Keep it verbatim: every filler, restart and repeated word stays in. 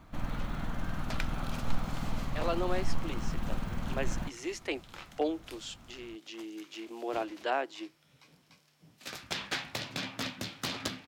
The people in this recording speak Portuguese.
Ela não é explícita, mas existem pontos de, de, de moralidade